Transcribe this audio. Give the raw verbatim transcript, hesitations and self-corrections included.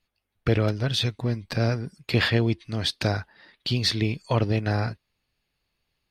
Pero al darse cuenta que Hewitt no está, Kingsley ordena